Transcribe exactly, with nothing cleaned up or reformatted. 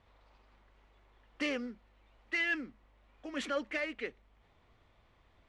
Tim, Tim, kom eens snel kijken.